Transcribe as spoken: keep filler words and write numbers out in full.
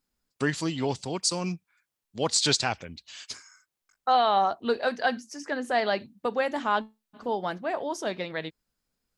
briefly your thoughts on what's just happened? Oh, look, I was just going to say, like, but we're the hardcore ones. We're also getting ready